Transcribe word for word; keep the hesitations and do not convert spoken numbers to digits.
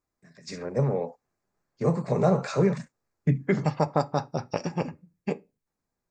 なんか自分でもよくこんなの買うよっていう